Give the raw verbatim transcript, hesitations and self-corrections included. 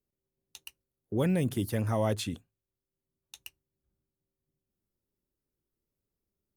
Wannan keken hawa ce.